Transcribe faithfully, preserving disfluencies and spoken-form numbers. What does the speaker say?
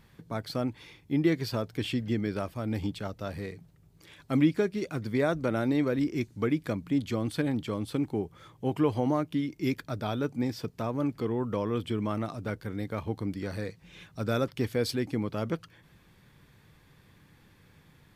Pakistan India के साथ कशीदगी में इजाफा नहीं चाहता है। अमेरिका की अद्वियात बनाने वाली एक बड़ी कंपनी जॉनसन एंड जॉनसन को ओक्लाहोमा की एक अदालत ने सत्तावन करोड़ डॉलर जुर्माना अदा करने का हुक्म दिया है। अदालत के फैसले के मुताबिक